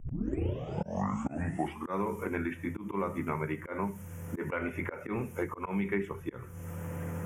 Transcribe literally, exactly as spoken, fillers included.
Un posgrado en el Instituto Latinoamericano de Planificación Económica y Social.